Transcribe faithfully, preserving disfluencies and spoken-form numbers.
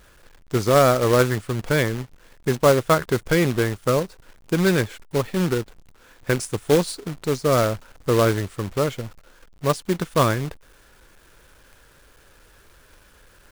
Desire arising from pain is by the fact of pain being felt diminished or hindered. Hence the force of desire arising from pleasure must be defined